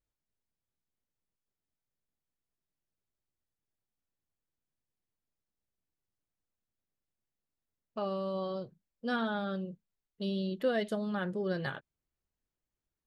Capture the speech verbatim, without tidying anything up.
呃，那你对中南部的哪